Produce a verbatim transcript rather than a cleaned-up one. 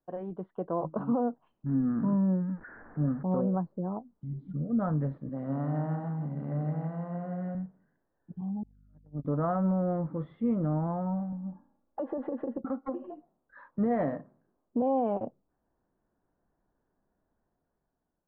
たらいいですけど、ううん。ん、うん思いと、ますよ。えそうなんですね。へえ。ね。でもドラえもん欲しいなぁ。ねえ。ねえ。